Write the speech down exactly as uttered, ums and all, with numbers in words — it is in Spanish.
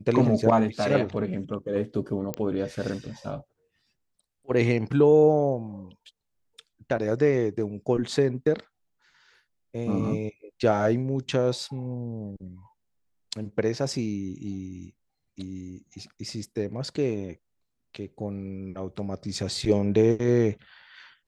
¿Como inteligencia cuáles tareas, artificial. por ejemplo, crees tú que uno podría ser reemplazado? Por ejemplo, tareas de, de un call center. Ajá. eh, ya hay muchas mm, empresas y, y- y- y- y sistemas que, que con automatización de,